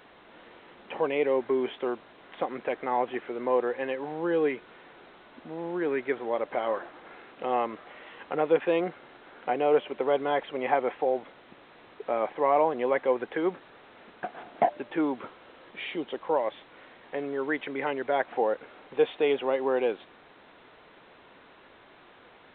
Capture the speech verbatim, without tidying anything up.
tornado boost or something technology for the motor, and it really, really gives a lot of power. Um, another thing I noticed with the Red Max, when you have a full uh, throttle and you let go of the tube, the tube shoots across, and you're reaching behind your back for it. This stays right where it is.